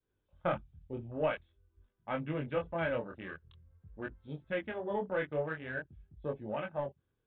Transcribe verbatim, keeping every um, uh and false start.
Huh, with what? I'm doing just fine over here. We're just taking a little break over here, so if you want to help,